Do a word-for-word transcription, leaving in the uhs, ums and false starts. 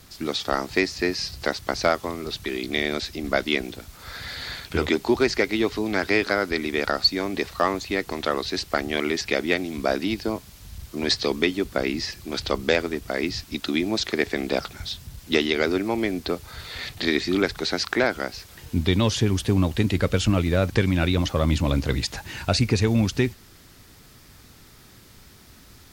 los franceses traspasaron los Pirineos invadiendo. Lo que ocurre es que aquello fue una guerra de liberación de Francia contra los españoles que habían invadido nuestro bello país, nuestro verde país, y tuvimos que defendernos. Y ha llegado el momento de decir las cosas claras. De no ser usted una auténtica personalidad, terminaríamos ahora mismo la entrevista. Así que, según usted,